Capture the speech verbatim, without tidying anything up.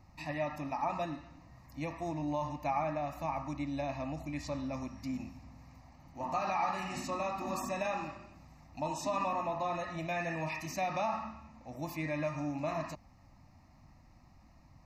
حياة العمل يقول الله تعالى فاعبد الله مخلصا له الدين. وقال عليه الصلاة والسلام من صام رمضان إيمانا واحتسابا غفر له ما